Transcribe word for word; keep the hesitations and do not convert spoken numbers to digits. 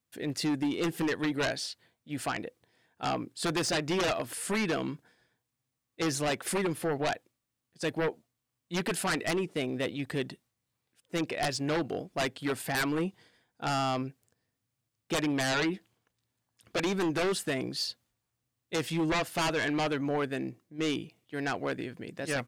into the infinite regress, you find it. Um, so this idea of freedom is like freedom for what? It's like, well, you could find anything that you could think as noble, like your family, um, getting married. But even those things, if you love father and mother more than me, you're not worthy of me. That's yeah. like